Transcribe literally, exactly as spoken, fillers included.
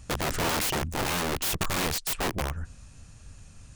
but after washing it thoroughly, it's surprised sweet water.